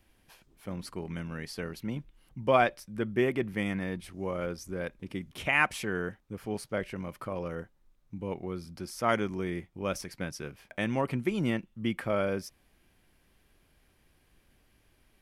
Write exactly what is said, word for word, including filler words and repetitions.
film school memory serves me. But the big advantage was that it could capture the full spectrum of color, but was decidedly less expensive and more convenient because